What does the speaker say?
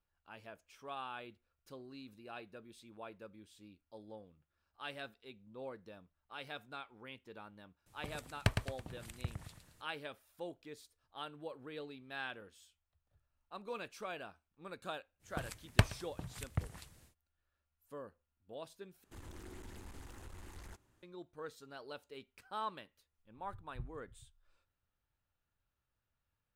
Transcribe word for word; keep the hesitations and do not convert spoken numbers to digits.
I have tried to leave the I W C Y W C alone. I have ignored them. I have not ranted on them. I have not called them names. I have focused on what really matters. I'm going to try to, I'm going to try to keep this short and simple. For Boston, single person that left a comment, and mark my words,